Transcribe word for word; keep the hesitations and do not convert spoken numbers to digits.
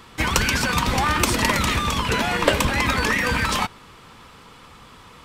Piece of farmstead. Learn to play the real guitar.